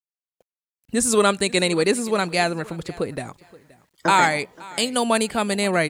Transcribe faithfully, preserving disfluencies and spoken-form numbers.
This is what I'm thinking anyway. This is what I'm gathering from what you're putting down. Okay. All right. Ain't no money coming in right